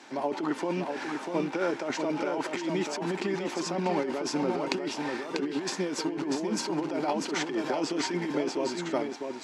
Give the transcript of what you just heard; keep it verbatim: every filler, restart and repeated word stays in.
Im Auto gefunden und äh, da stand drauf, geh nicht zur Mitgliederversammlung, ich weiß nicht mehr wirklich, wir wissen jetzt, wo du wohnst und wo dein Auto steht. Ja, so sinngemäß war das gestanden.